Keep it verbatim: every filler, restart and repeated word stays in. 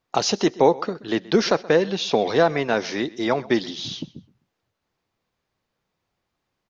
À cette époque, les deux chapelles sont réaménagées et embellies.